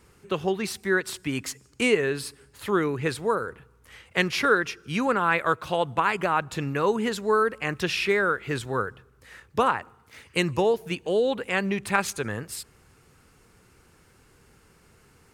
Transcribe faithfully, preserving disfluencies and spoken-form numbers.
the Holy Spirit speaks is through his word. And church, you and I are called by God to know his word and to share his word. But in both the Old and New Testaments,